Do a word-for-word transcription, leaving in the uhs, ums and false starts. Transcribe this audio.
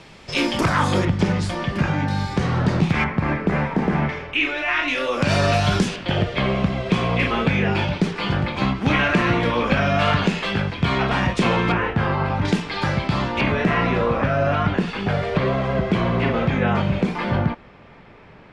Ich brauche diesen Beat. Ich will Radio hören, immer wieder. Will Radio hören, aber tot bei Nacht. Ich will Radio hören, immer wieder.